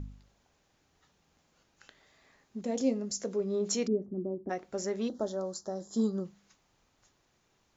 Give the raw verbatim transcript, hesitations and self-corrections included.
далее нам с тобой не интересно болтать позови пожалуйста афину